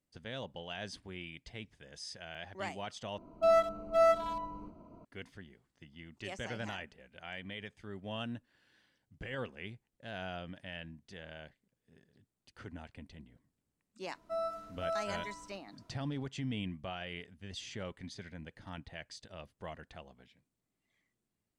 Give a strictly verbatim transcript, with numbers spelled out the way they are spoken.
It's available as we tape this. Uh, have right. you watched all? Good for you. You did yes, better I than have. I did. I made it through one, barely, um, and uh, could not continue. Yeah, but I uh, understand. Tell me what you mean by this show considered in the context of broader television.